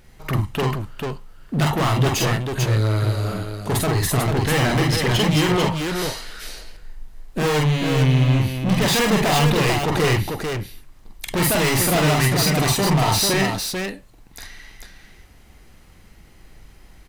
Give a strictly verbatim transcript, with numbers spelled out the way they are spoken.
tutto, tutto. Da quando c'è, c'è uh, questa destra al potere, a me dispiace dirlo, um, mi piacerebbe tanto ecco, che, ecco, che questa destra veramente si trasformasse